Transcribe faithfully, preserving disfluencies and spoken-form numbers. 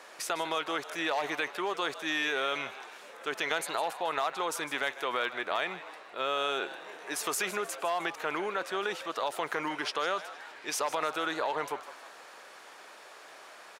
ich sage mal, durch die Architektur, durch, die, ähm, durch den ganzen Aufbau nahtlos in die Vektorwelt mit ein. Äh, ist für sich nutzbar mit Canoe natürlich, wird auch von Canoe gesteuert, ist aber natürlich auch im Ver